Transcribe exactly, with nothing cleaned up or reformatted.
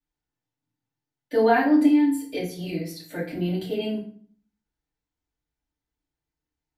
The waggle dance is used for communicating